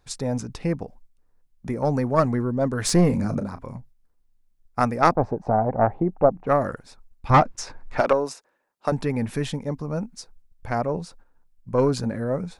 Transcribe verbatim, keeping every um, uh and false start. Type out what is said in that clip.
stands a table, the only one we remember seeing on the Napo. On the opposite side are heaped up jars, pots, kettles, hunting and fishing implements, paddles, bows and arrows.